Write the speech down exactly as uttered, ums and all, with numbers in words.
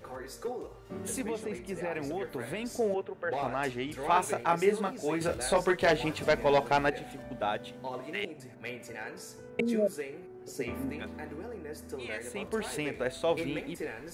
Se vocês quiserem outro, vem com outro personagem aí, faça a mesma coisa, só porque a gente vai colocar na dificuldade. E é cem por cento, é só vir e